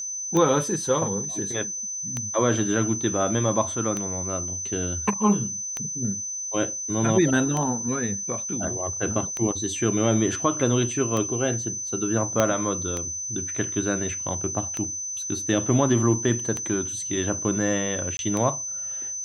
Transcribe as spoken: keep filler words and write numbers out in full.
Voilà, c'est ça, ouais, c'est Ok. ça. Ah ouais, j'ai déjà goûté. Bah, même à Barcelone, on en a. Donc, euh, ouais, non, Ah non. oui, maintenant, oui, partout. Ah, bon, après, Hein. partout, hein, c'est sûr. Mais ouais, mais je crois que la nourriture euh, coréenne, c'est- ça devient un peu à la mode euh, depuis quelques années, je crois, un peu partout. Parce que c'était un peu moins développé, peut-être que tout ce qui est japonais, euh, chinois.